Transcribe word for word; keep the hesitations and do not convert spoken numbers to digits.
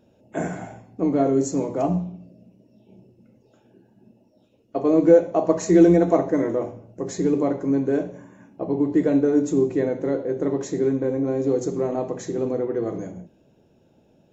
നമുക്ക് ആലോചിച്ച് നോക്കാം. അപ്പൊ നമുക്ക് ആ പക്ഷികൾ ഇങ്ങനെ പറക്കണം കേട്ടോ. പക്ഷികൾ പറക്കുന്നുണ്ട്. അപ്പൊ കുട്ടി കണ്ടത് ചോദിക്കുകയാണ്, എത്ര എത്ര പക്ഷികളുണ്ട് നിങ്ങൾ ചോദിച്ചപ്പോഴാണ് ആ പക്ഷികൾ മറുപടി പറഞ്ഞത്.